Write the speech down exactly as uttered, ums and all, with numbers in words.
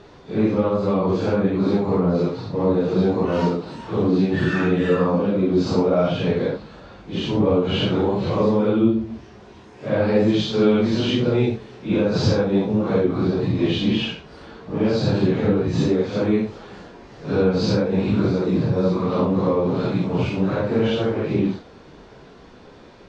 itt van azzal, hogy felmegyünk az önkormányzat, valamelyet az önkormányzat az intézményében a meglévő szolgáláshelyeket, és próbálunk esetleg ott azon belül elhelyezést biztosítani, illetve szeretnénk munkaerő közvetítést is, ami azt jelenti, hogy a kerületi cégek felé szeretnénk kiközvetíteni azokat a munkavállalókat, akik most munkát keresnek nekik,